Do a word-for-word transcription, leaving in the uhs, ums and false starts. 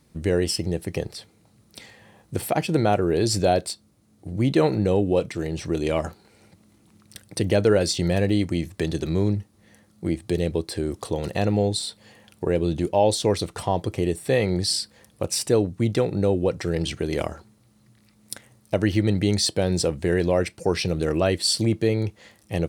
very significant. The fact of the matter is that we don't know what dreams really are. Together as humanity, we've been to the moon, we've been able to clone animals, we're able to do all sorts of complicated things, but still we don't know what dreams really are. Every human being spends a very large portion of their life sleeping, and